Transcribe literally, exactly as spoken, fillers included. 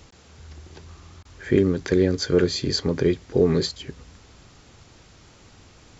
фильм итальянцы в россии смотреть полностью